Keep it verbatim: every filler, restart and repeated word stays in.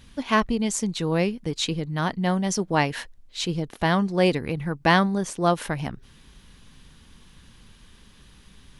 The happiness and joy that she had not known as a wife, she had found later in her boundless love for him.